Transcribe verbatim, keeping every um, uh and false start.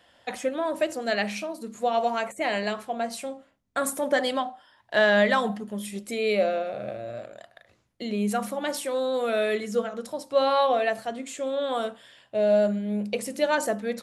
Actuellement, en fait, on a la chance de pouvoir avoir accès à l'information instantanément. Euh, là, on peut consulter euh, les informations, euh, les horaires de transport, euh, la traduction, euh, euh, et cetera. Ça peut être